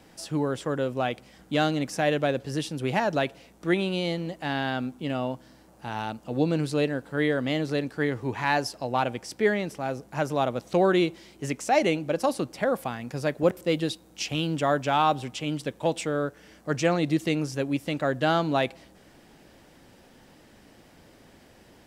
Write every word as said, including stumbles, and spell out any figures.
who were sort of like young and excited by the positions we had, like bringing in, um, you know, um, a woman who's late in her career, a man who's late in her career, who has a lot of experience, has, has a lot of authority, is exciting, but it's also terrifying, because like, what if they just change our jobs or change the culture or generally do things that we think are dumb? Like,